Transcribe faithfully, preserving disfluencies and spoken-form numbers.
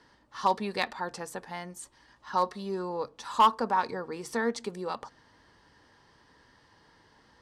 help you get participants, help you talk about your research, give you a